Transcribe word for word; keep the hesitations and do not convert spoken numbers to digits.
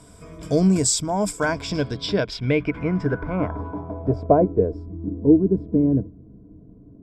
Only a small fraction of the chips make it into the pan. Despite this, over the span of